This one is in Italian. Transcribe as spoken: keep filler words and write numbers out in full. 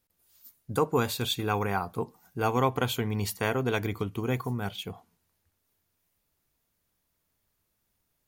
Dopo essersi laureato, lavorò presso il Ministero dell'Agricoltura e Commercio.